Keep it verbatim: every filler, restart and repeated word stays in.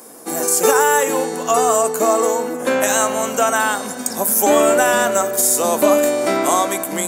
Lesz rájobb alkalom, elmondanám, ha volnának szavak, amik mi